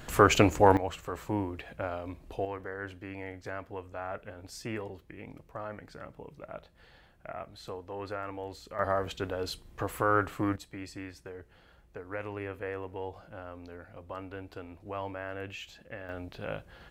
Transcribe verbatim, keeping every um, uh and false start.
first and foremost for food. Um, polar bears being an example of that, and seals being the prime example of that. Um, so those animals are harvested as preferred food species. They're They're readily available, um, they're abundant and well managed, and uh,